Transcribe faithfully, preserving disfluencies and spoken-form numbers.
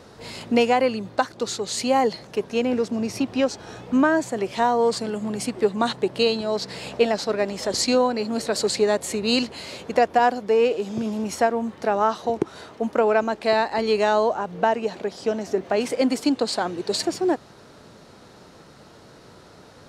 Negar el impacto social que tienen los municipios más alejados, en los municipios más pequeños, en las organizaciones, nuestra sociedad civil, y tratar de minimizar un trabajo, un programa que ha, ha llegado a varias regiones del país en distintos ámbitos. Es una